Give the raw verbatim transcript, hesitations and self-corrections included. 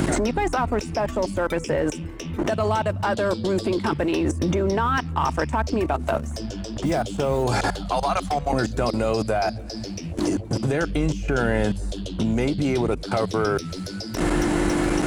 And you guys offer special services that a lot of other roofing companies do not offer. Talk to me about those. Yeah, so a lot of homeowners don't know that their insurance may be able to cover